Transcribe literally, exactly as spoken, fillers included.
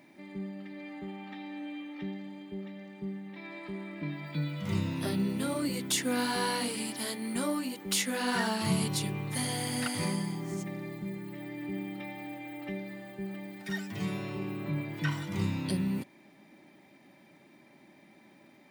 I know you tried, I know you tried your best. And